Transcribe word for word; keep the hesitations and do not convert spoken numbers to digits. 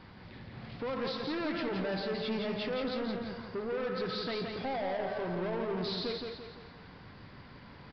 For the spiritual message, he had chosen the words of Saint Paul from Romans six,